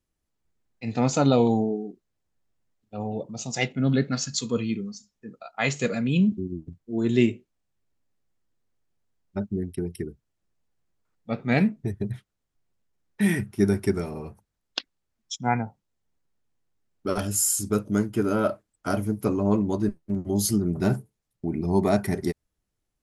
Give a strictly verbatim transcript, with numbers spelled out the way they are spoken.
انت مثلا لو لو مثلا صحيت من النوم لقيت نفسك سوبر هيرو مثلا، تبقى عايز تبقى مين مم. وليه؟ باتمان كده كده. باتمان. كده كده اه. اشمعنى؟ بحس باتمان كده، عارف انت اللي هو الماضي المظلم ده، واللي هو بقى كان